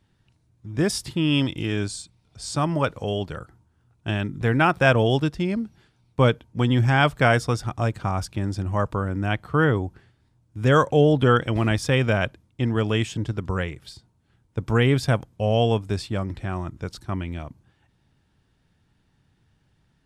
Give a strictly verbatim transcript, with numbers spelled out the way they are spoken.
This team is somewhat older, and they're not that old a team, but when you have guys like Hoskins and Harper and that crew, they're older, and when I say that, in relation to the Braves. The Braves have all of this young talent that's coming up.